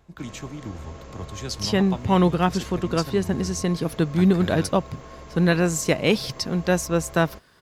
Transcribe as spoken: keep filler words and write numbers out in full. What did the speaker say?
pornografisch fotografierst, dann ist es ja nicht auf der Bühne und als ob, sondern das ist ja echt und das, was da